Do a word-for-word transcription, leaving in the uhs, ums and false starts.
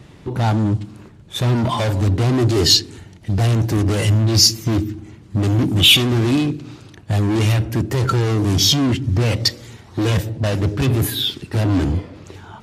Come some of the damages done to the administrative machinery, and we have to tackle the huge debt left by the previous government.